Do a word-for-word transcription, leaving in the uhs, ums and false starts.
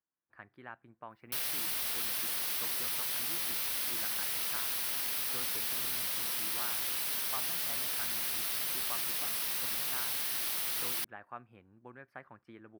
ขันกีฬาปิงปองชนิดสี่โอลิมปิกโตเกียว สองพันยี่สิบ มีหลากหลายทิศทางโดยเสียงจำนวนหนึ่งโจมตีว่าความพ่ายแพ้ในครั้งนี้คือความผิดหวังของคนในชาติโดยอีกหลายความเห็นบนเว็บไซต์ของจีนระบุ